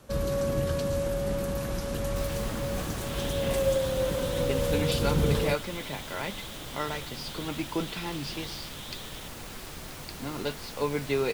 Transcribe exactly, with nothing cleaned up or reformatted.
Then finish it off with a cow attack, alright? Alright, it's gonna be good times, yes. No, let's overdo it.